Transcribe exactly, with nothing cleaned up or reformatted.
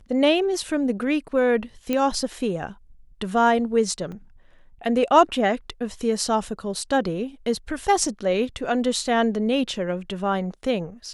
The name is from the Greek word theosophia, divine wisdom, and the object of theosophical study is professedly to understand the nature of divine things.